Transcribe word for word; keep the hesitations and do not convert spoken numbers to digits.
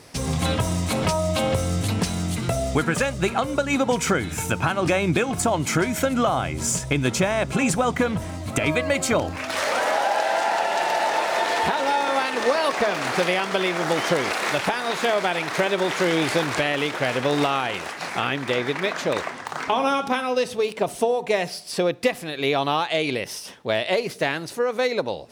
We present The Unbelievable Truth, the panel game built on truth and lies. In the chair, please welcome David Mitchell. Hello and welcome to The Unbelievable Truth, the panel show about incredible truths and barely credible lies. I'm David Mitchell. On our panel this week are four guests who are definitely on our A list, where A stands for available.